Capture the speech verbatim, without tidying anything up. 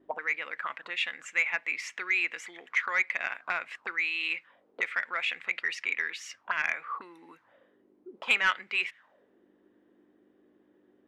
the regular competitions, they had these three, this little troika of three different Russian figure skaters uh, who came out in D